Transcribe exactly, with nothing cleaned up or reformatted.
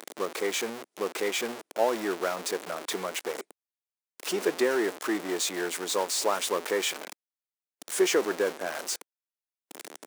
Location, location, all year round tip, not too much bait. Keep a diary of previous year's results slash location. Fish over dead pads.